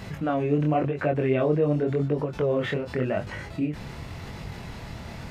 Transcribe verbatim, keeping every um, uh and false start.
ನಾವು ಯೂಸ್ ಮಾಡಬೇಕಾದ್ರೆ ಯಾವುದೇ ಒಂದು ದುಡ್ಡು ಕೊಟ್ಟು ಅವಶ್ಯಕತೆ ಇಲ್ಲ. ಈ